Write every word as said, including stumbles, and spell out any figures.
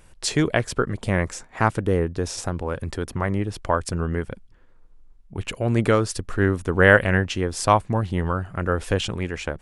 Two expert mechanics half a day to disassemble it into its minutest parts and remove it, which only goes to prove the rare energy of sophomore humor under efficient leadership.